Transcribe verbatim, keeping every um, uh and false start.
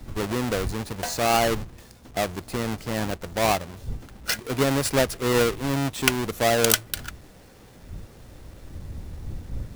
the windows into the side of the tin can at the bottom. Again, this lets air into the fire